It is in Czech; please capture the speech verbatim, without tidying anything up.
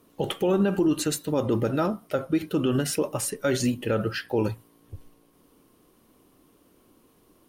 Odpoledne budu cestovat do Brna, tak bych to donesl asi až zítra do školy.